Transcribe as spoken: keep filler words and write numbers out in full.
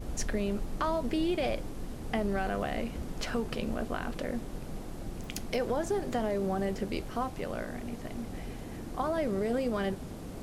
scream, "I'll beat it," and run away, choking with laughter. It wasn't that I wanted to be popular or anything. All I really wanted